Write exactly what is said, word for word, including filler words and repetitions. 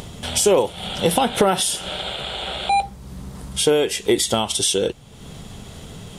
So, if I press search, it starts to search.